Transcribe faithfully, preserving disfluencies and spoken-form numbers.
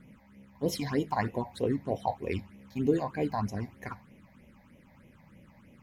嗰次喺大角咀度學你，見到有雞蛋仔夾